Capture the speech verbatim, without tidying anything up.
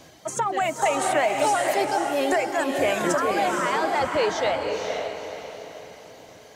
上位退税，上位退更便宜，对，更便宜，上位还要再退税。